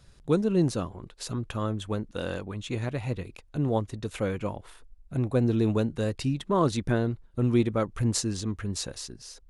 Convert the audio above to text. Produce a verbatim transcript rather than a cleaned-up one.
Gwendolyn's aunt sometimes went there when she had a headache and wanted to throw it off, and Gwendolyn went there to eat marzipan and read about princes and princesses.